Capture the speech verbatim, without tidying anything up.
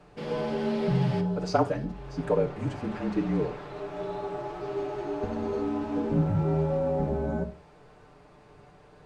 At the south end, you've got a beautifully painted mural.